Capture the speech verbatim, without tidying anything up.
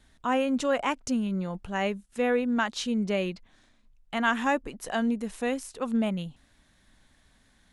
I enjoy acting in your play very much indeed, and I hope it's only the first of many.